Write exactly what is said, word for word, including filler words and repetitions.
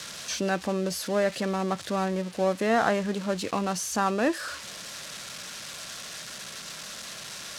różne pomysły, jakie mam aktualnie w głowie, a jeżeli chodzi o nas samych,